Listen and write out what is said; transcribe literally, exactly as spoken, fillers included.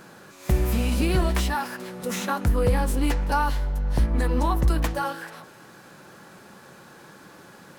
В її очах душа твоя зліта, немов той птах.